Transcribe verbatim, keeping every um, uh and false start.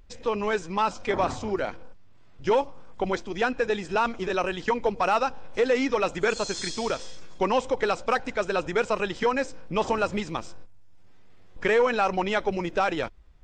Esto no es más que basura. Yo, como estudiante del Islam y de la religión comparada, he leído las diversas escrituras. Conozco que las prácticas de las diversas religiones no son las mismas. Creo en la armonía comunitaria.